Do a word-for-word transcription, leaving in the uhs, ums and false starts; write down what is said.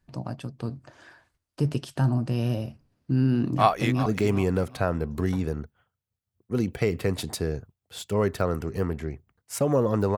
とがちょっと出てきたので、うん、やってみよう。It gave me enough time to breathe and really pay attention to storytelling through imagery. Someone on the